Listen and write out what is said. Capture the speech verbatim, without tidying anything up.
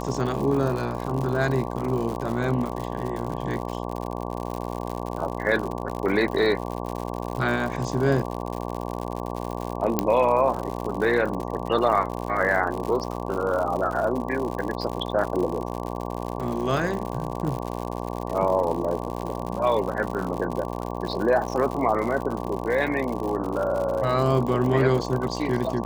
لسه سنة أولى، لا الحمد لله يعني كله تمام، مفيش أي مشاكل. طب حلو، كلية ايه؟ ح- حاسبات. الله، الكلية المفضلة يعني. بص، على قلبي وكان نفسي اخشها، خلي بالك. والله. اه والله كنت بحبها وبحب المجال ده، مش اللي هي حسابات ومعلومات البروجرامينج وال اه، اللي هي برمجة وسايبر التخطيط، سكيورتي صح؟